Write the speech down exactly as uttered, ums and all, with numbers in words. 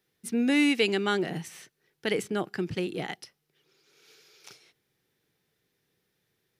It's moving among us, but it's not complete yet.